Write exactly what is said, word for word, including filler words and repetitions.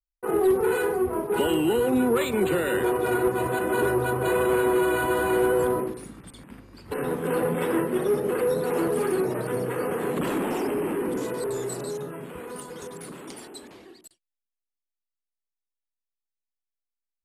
The Lone Ranger.